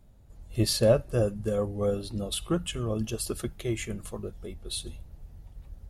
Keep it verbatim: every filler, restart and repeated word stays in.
He said that there was no scriptural justification for the papacy.